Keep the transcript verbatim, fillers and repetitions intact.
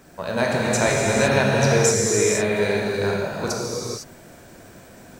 And that can be tight. And that happens basically at the, uh, what's